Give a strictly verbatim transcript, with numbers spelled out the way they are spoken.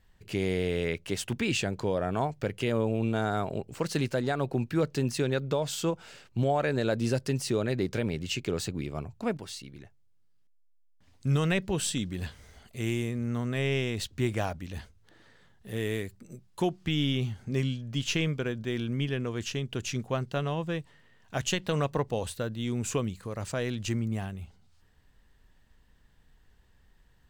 che, che stupisce ancora, no? Perché un, un, forse l'italiano con più attenzioni addosso muore nella disattenzione dei tre medici che lo seguivano. Com'è possibile? Non è possibile e non è spiegabile. Eh, Coppi nel dicembre del millenovecentocinquantanove accetta una proposta di un suo amico, Rafael Geminiani.